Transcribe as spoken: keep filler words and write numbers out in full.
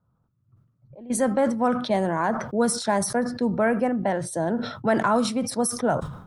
Elisabeth Volkenrath was transferred to Bergen-Belsen when Auschwitz was closed.